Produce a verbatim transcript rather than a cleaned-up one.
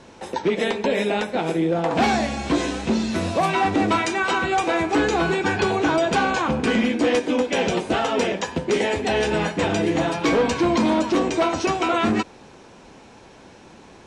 Virgen de la Caridad. ¡Hey! Oye, que mañana yo me muero, dime tú la verdad. Dime tú que lo sabes, Virgen de la Caridad.